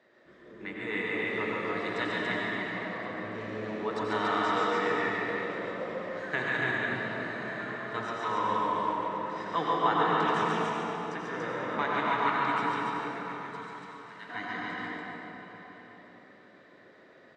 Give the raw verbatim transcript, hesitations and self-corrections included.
每个月都会发现战战战役，我从那时候觉得，那时候，哦，我把这个地址，这个换电话卡地址，看一下。